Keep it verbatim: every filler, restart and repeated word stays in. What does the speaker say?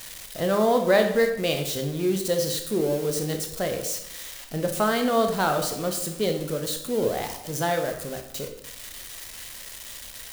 An old red brick mansion used as a school was in its place, and a fine old house it must have been to go to school at, as I recollect it.